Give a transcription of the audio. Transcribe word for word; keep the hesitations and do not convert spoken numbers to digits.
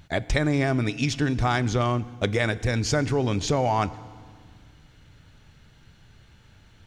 at ten a m in the Eastern Time Zone, again at ten Central, and so on.